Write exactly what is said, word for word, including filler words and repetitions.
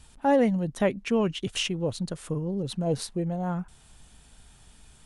Eileen would take George if she wasn't a fool, as most women are.